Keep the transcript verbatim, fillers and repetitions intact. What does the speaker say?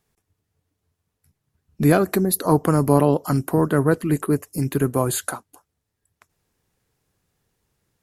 The alchemist opened a bottle and poured a red liquid into the boy's cup.